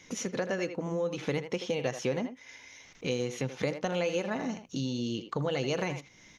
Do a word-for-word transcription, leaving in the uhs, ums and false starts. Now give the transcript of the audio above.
Se trata de cómo diferentes generaciones eh, se enfrentan a la guerra y cómo la guerra